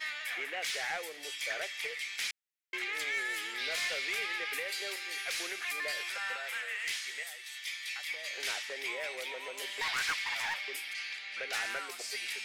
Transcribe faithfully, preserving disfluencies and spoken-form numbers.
الى تعاون مشترك نرتضيه لبلادنا ونحبوا نمشوا الى استقرار اجتماعي حتى نعتنيها ونبدأ بالعمل بكل